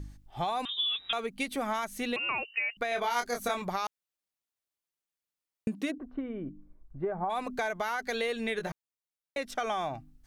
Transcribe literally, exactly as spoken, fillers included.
हम अब किछु हासिल पेबाक संभावना चिंतित छी जे हम करबाक लेल निर्धारित छलहुँ।